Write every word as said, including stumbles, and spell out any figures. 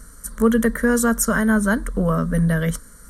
So wurde der Cursor zu einer Sanduhr, wenn der Rechner